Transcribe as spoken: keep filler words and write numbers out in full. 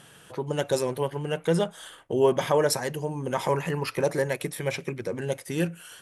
مطلوب منك كذا وانت مطلوب منك كذا، وبحاول اساعدهم، بنحاول نحل المشكلات، لان اكيد في مشاكل بتقابلنا كتير.